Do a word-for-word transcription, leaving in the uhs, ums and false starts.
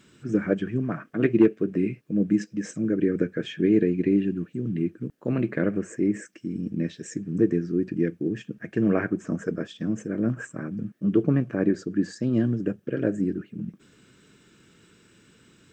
da Rádio Rio Mar. Alegria poder, como bispo de São Gabriel da Cachoeira, Igreja do Rio Negro, comunicar a vocês que nesta segunda, dezoito de agosto, aqui no Largo de São Sebastião, será lançado um documentário sobre os cem anos da Prelazia do Rio Negro.